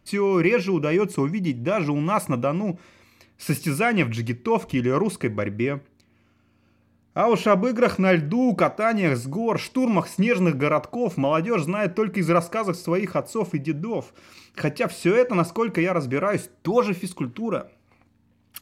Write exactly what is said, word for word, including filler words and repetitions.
все реже удается увидеть даже у нас на Дону состязания в джигитовке или русской борьбе. А уж об играх на льду, катаниях с гор, штурмах снежных городков молодежь знает только из рассказов своих отцов и дедов. Хотя все это, насколько я разбираюсь, тоже физкультура.